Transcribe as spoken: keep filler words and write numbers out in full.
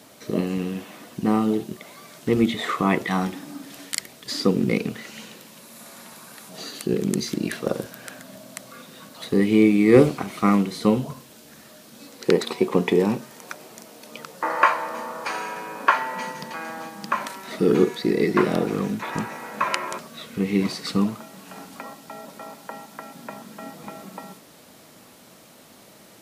So now let me just write down some names. So let me see if I. So here you go. I found a song. So let's click onto that. So oopsie daisy, I was wrong. So here's the song.